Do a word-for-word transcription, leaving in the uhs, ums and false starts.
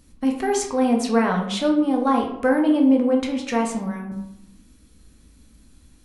My first glance round showed me a light burning in Midwinter's dressing room.